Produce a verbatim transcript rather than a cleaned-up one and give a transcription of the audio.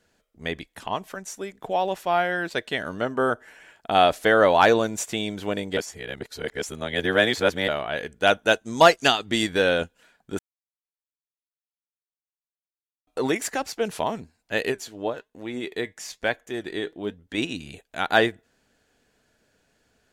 maybe Conference League qualifiers. I can't remember. Uh, Faroe Islands teams winning games. So that's me. So I, that that might not be the the. The Leagues Cup's been fun. It's what we expected it would be. I.